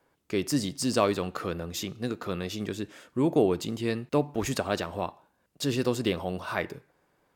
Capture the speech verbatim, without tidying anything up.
给自己制造一种可能性，那个可能性就是，如果我今天都不去找他讲话，这些都是脸红害的。